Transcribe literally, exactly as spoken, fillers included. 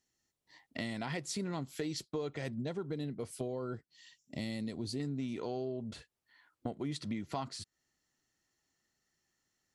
And I had seen it on Facebook. I had never been in it before. And it was in the old, what used to be Fox's